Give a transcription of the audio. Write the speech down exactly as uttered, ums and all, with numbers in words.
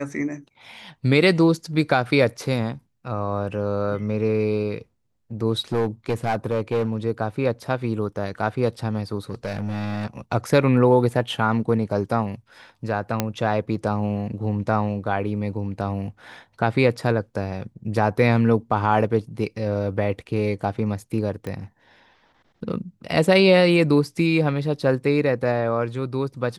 क्या सीन है? मेरे दोस्त भी काफ़ी अच्छे हैं। और अ, मेरे दोस्त लोग के साथ रह के मुझे काफ़ी अच्छा फील होता है, काफ़ी अच्छा महसूस होता है। मैं अक्सर उन लोगों के साथ शाम को निकलता हूँ, जाता हूँ, चाय पीता हूँ, घूमता हूँ, गाड़ी में घूमता हूँ। काफ़ी अच्छा लगता है। जाते हैं हम लोग पहाड़ पे दे- अ, बैठ के काफ़ी मस्ती करते हैं। तो ऐसा ही है, ये दोस्ती हमेशा चलते ही रहता है। और जो दोस्त बच